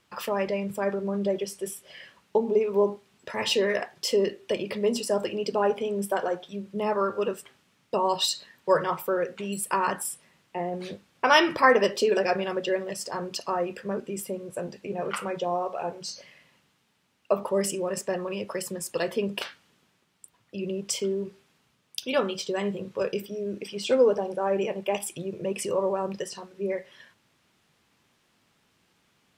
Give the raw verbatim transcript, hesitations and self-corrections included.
Friday and Cyber Monday, just this unbelievable pressure to that you convince yourself that you need to buy things that like you never would have bought were it not for these ads. Um, and I'm part of it too. Like, I mean, I'm a journalist and I promote these things, and you know, it's my job. And of course, you want to spend money at Christmas, but I think you need to. You don't need to do anything, but if you if you struggle with anxiety and it gets you makes you overwhelmed this time of year,